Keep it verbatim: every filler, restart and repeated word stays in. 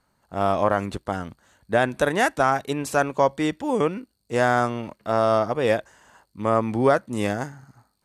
uh, orang Jepang. Dan ternyata instan kopi pun yang uh, apa ya membuatnya